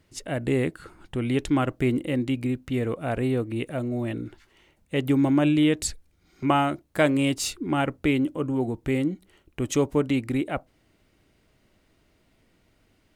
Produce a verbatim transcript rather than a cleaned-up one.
Tich adek to liet mar piny en digri piero ariyo gi ang'wen. E juma maliet ma ka ng'ich mar piny oduogo piny to chopo digri